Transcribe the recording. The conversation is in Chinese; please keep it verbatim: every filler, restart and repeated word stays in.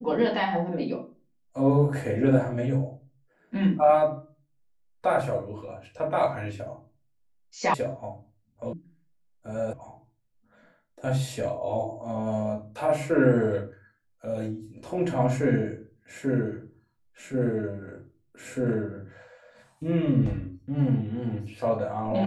我热带还是没有。OK，热带还没有。嗯，它大小如何？它大还是小？小。呃，它小，呃，它是，呃，通常是是是是，嗯嗯嗯，稍等啊，我